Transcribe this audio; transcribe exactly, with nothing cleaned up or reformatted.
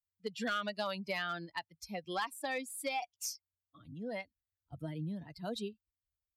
the drama going down at the Ted Lasso set. I knew it. I bloody knew it. I told you.